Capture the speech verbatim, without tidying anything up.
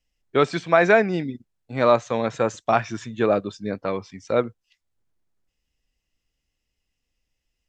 Eu assisto mais anime em relação a essas partes assim de lado ocidental, assim, sabe?